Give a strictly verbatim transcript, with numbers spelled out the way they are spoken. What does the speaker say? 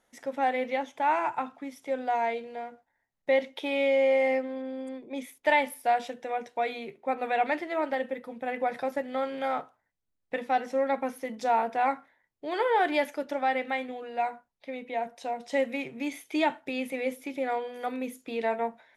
preferisco fare in realtà acquisti online perché mm, mi stressa certe volte poi quando veramente devo andare per comprare qualcosa e non per fare solo una passeggiata, uno non riesco a trovare mai nulla che mi piaccia, cioè vi- visti appesi, vestiti non, non mi ispirano.